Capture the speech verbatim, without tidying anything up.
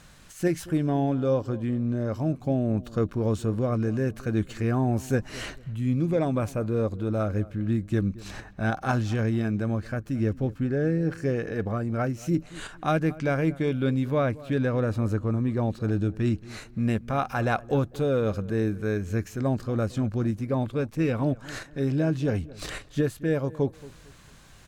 S'exprimant lors d'une rencontre pour recevoir les lettres de créance du nouvel ambassadeur de la République algérienne démocratique et populaire, Ebrahim Raïssi, a déclaré que le niveau actuel des relations économiques entre les deux pays n'est pas à la hauteur des, des excellentes relations politiques entre Téhéran et l'Algérie. J'espère qu'au